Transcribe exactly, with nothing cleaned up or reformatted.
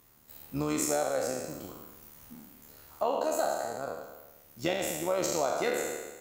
Но и своеобразие культуры. А у казахской народа я не сомневаюсь, что отец